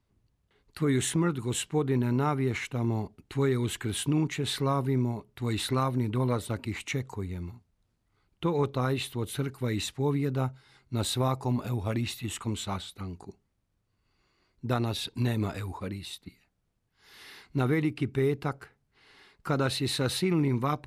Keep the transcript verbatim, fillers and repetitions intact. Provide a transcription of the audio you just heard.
Tvoju smrt, Gospodine, navještamo, Tvoje uskrsnuće slavimo, Tvoj slavni dolazak iščekujemo. To otajstvo crkva ispovjeda na svakom euharistijskom sastanku. Danas nema euharistije. Na Veliki petak, kada si sa silnim vapajem